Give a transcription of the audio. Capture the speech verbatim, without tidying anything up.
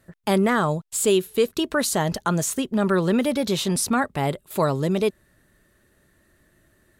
And now, save fifty percent on the Sleep Number limited edition smart bed for a limited